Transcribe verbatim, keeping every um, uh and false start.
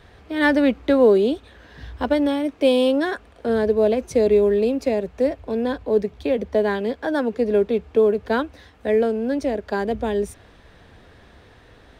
ഞാനത് വിട്ടുപോയി. അപ്പോൾ എന്തായാലും തേങ്ങ അതുപോലെ ചെറിയ ഉള്ളിയും ചേർത്ത് ഒന്ന് ഒതുക്കി എടുത്തതാണ്. അത് നമുക്ക് ഇതിലോട്ട് ഇട്ട് കൊടുക്കാം. വെള്ളമൊന്നും ചേർക്കാതെ പൾസ്